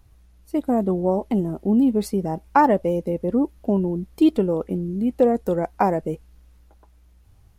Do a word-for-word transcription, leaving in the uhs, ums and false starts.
Se graduó en la Universidad Árabe de Beirut con un título en literatura árabe.